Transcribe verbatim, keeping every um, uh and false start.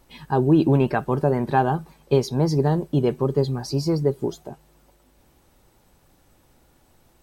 Avui única porta d'entrada, és més gran i de portes massisses de fusta.